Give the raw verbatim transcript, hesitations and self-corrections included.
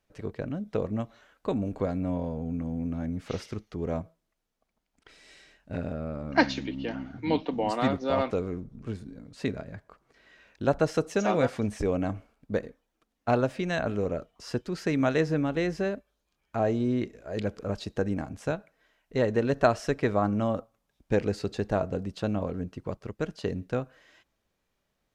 che hanno intorno, comunque hanno un, una infrastruttura uh, ah, ci picchia. Molto buona. Sì, dai, ecco. La tassazione Salve. Come funziona? Beh, alla fine, allora, se tu sei malese malese, hai, hai la, la cittadinanza e hai delle tasse che vanno per le società dal diciannove al ventiquattro per cento